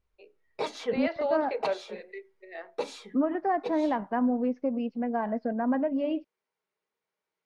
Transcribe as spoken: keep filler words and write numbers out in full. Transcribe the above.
तो ये मुझे सोच के तो करते हैं, देखते हैं। मुझे तो अच्छा नहीं लगता मूवीज के बीच में गाने सुनना, मतलब यही